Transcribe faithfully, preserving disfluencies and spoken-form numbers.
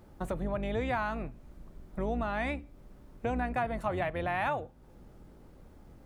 อ่านสือพิมพ์วันนี้หรือยังรู้ไหมเรื่องนั้นกลายเป็นข่าวใหญ่ไปแล้ว